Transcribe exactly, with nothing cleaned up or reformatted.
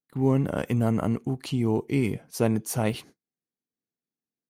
Figuren erinnern an Ukiyo-e, seine Zeichen.